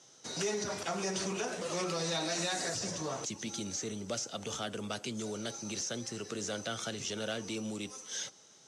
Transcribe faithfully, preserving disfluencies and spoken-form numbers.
yéen tam am leen fulla looloo yàlla yaakaar Sëriñ Tuubaa. ci Pikine Serigne Bass Abdou Khadre Mbacké ñëwoon nag ngir sant représentant xalif général des Mourides.